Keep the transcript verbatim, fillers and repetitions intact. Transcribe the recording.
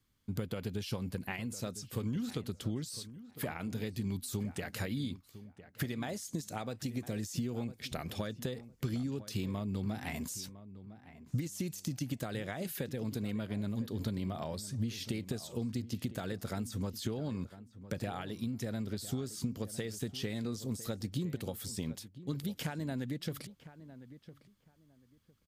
bedeutet es schon den Einsatz von Newsletter-Tools, für andere die Nutzung der K I. Für die meisten ist aber Digitalisierung Stand heute Prio-Thema Nummer eins. Wie sieht die digitale Reife der Unternehmerinnen und Unternehmer aus? Wie steht es um die digitale Transformation, bei der alle internen Ressourcen, Prozesse, Channels und Strategien betroffen sind? Und wie kann in einer Wirtschaft